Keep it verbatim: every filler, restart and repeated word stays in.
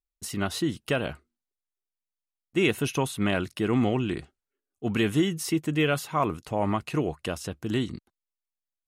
sina kikare. Det är förstås Melker och Molly, och bredvid sitter deras halvtama kråka Zeppelin.